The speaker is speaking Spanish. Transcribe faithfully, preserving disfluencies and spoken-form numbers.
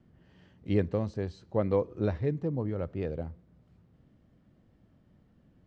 Y entonces, cuando la gente movió la piedra,